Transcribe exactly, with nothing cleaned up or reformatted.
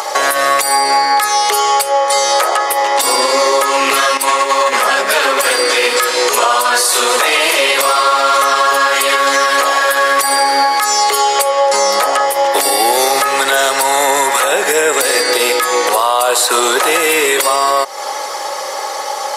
Vasudeva.